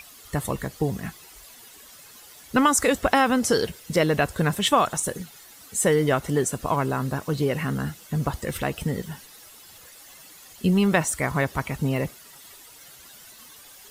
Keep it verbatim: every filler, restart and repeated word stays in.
hittar folk att bo med. När man ska ut på äventyr gäller det att kunna försvara sig, säger jag till Lisa på Arlanda och ger henne en butterfly-kniv. I min väska har jag packat ner ett